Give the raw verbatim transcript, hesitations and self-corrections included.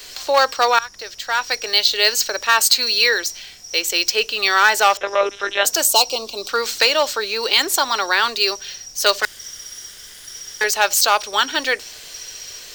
for proactive traffic initiatives for the past two years. They say taking your eyes off the road for just a second can prove fatal for you and someone around you. So far, have stopped one hundred